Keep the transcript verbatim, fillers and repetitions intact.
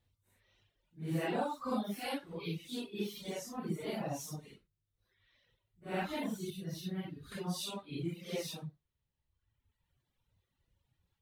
Mais alors, comment faire pour éduquer efficacement les élèves à la santé? D'après l'Institut national de prévention et d'éducation